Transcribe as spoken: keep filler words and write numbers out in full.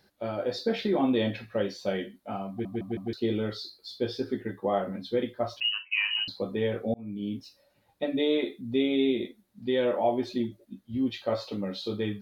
uh, especially on the enterprise side, uh, with, with, with scalers specific requirements, very custom for their own needs, and they they they are obviously huge customers, so they